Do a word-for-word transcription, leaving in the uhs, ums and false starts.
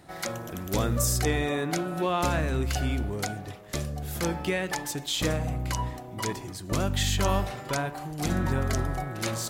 And once in a while he would forget to check that his workshop back window was